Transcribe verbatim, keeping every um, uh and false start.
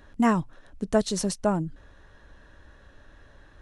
Now, the Duchess has done.